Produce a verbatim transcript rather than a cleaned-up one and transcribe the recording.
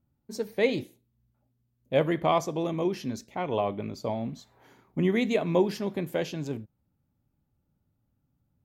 It's a faith. Every possible emotion is cataloged in the Psalms. When you read the emotional confessions of